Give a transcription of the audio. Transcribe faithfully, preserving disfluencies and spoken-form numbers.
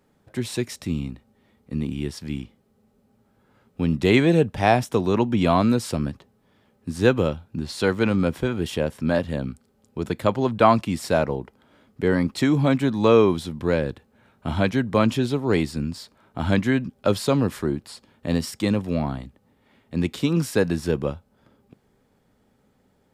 Chapter sixteen in the E S V. When David had passed a little beyond the summit, Ziba, the servant of Mephibosheth, met him, with a couple of donkeys saddled, bearing two hundred loaves of bread, a hundred bunches of raisins, a hundred of summer fruits, and a skin of wine. And the king said to Ziba,